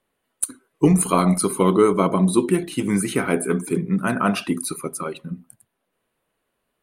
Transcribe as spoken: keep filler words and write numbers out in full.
Umfragen zufolge war beim subjektiven Sicherheitsempfinden ein Anstieg zu verzeichnen.